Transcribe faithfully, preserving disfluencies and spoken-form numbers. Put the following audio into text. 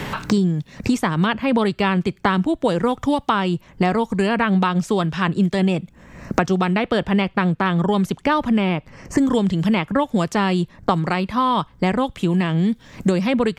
ปักกิ่งที่สามารถให้บริการติดตามผู้ป่วยโรคทั่วไปและโรคเรื้อรังบางส่วนผ่านอินเทอร์เน็ตปัจจุบันได้เปิดแผนกต่างๆรวมสิบเก้าแผนกซึ่งรวมถึงแผนกโรคหัวใจต่อมไร้ท่อและโรคผิวหนังโดยให้บริ